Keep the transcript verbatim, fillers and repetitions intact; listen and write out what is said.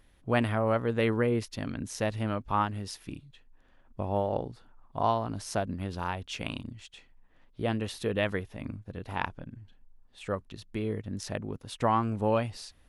When, however, they raised him and set him upon his feet, behold, all on a sudden his eye changed. He understood everything that had happened, stroked his beard, and said with a strong voice,